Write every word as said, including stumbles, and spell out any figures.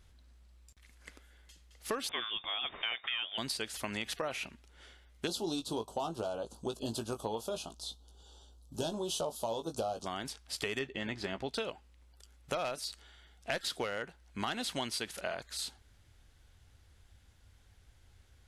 First, one-sixth from the expression. This will lead to a quadratic with integer coefficients. Then we shall follow the guidelines stated in example two. Thus, x squared minus one sixth x